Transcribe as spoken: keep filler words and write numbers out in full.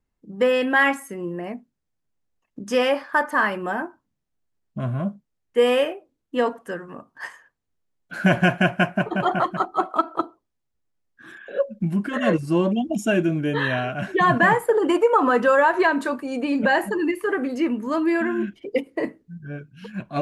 B. Mersin mi? C. Hatay mı? Hı hı. D. Yoktur mu? Bu kadar zorlamasaydın beni ya. Ya ben sana dedim ama coğrafyam çok iyi değil. Ben sana ne sorabileceğimi bulamıyorum ki. Evet.